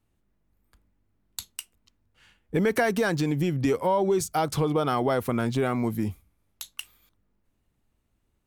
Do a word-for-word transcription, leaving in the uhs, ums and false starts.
Emeka Ike and Genevieve dey always act husband and wife for Nigerian movie.